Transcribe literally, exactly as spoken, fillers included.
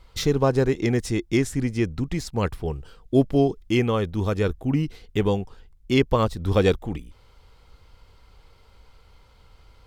দেশের বাজারে এনেছে এ সিরিজের দুটি স্মার্টফোন ওপো এ নয় দুহাজার কুড়ি এবং এ পাঁচ দুহাজার কুড়ি